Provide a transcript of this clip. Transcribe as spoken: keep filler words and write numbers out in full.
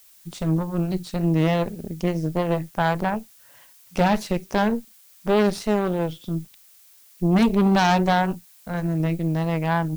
için, bu bunun için diye gezide rehberler. Gerçekten böyle şey oluyorsun. Ne günlerden, hani ne günlere gelmiş.